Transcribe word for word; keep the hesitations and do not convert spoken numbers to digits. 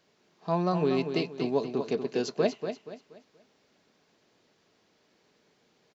How long will it take to walk to Capital Square